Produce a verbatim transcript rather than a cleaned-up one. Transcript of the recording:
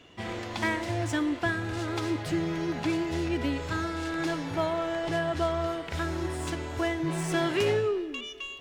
As I'm bound to be the unavoidable consequence of you.